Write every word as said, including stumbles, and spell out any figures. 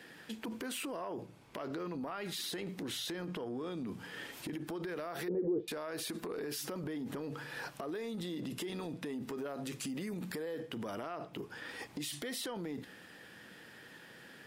do pessoal, pagando mais de cem por cento ao ano, que ele poderá renegociar esse, esse também. Então, além de, de quem não tem, poderá adquirir um crédito barato, especialmente